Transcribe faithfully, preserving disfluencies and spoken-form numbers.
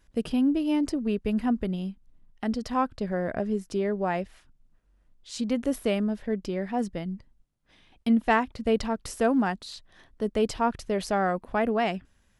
The king began to weep in company, and to talk to her of his dear wife. She did the same of her dear husband. In fact, they talked so much that they talked their sorrow quite away.